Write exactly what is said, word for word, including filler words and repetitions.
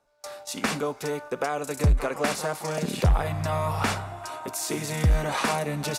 So you can go pick the bad or the good, got a glass half full. I know it's easier to hide and just